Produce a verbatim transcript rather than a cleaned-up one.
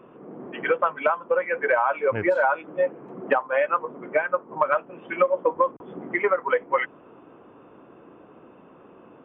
Και κυρίως όταν μιλάμε τώρα για τη Real, η οποία Real είναι για μένα προσωπικά είναι ο μεγαλύτερος σύλλογος στον κόσμο. Η Liverpool έχει πολύ.